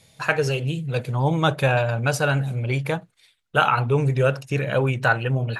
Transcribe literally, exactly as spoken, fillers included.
حاجه زي دي، لكن هم كمثلا امريكا لا، عندهم فيديوهات كتير قوي يتعلموا من